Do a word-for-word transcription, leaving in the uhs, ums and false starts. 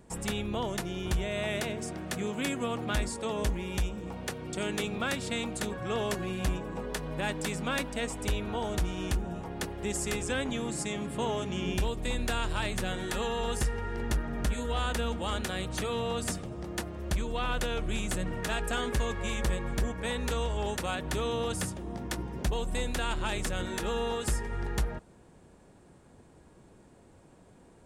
Testimony, yes, you rewrote my story, turning my shame to glory. That is my testimony. This is a new symphony. Both in the highs and lows, you are the one I chose. You are the reason that I'm forgiven. Upendo overdose. Both in the highs and lows,